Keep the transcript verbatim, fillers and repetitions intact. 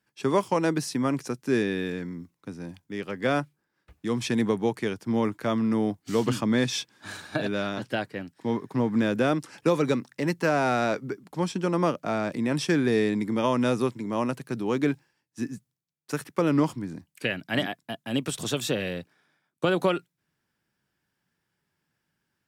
שבוע האחרון היה בסימן קצת אה, כזה, להירגע. יום שני בבוקר, אתמול קמנו לא בחמש, אלא אתה, כן. כמו, כמו בני אדם. לא, אבל גם אין את ה... כמו שג'ון אמר, העניין של נגמרה העונה הזאת, נגמרה עונת הכדורגל, זה, זה, צריך טיפה לנוח מזה. כן, אני, אני פשוט חושב ש... קודם כל,